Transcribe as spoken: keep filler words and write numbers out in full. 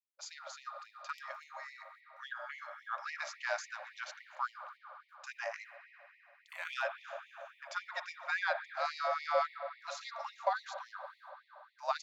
seems to tell you who we, your, your latest guest that we just confirmed today. And until we get to that, uh, let's see a little Firestorm. The last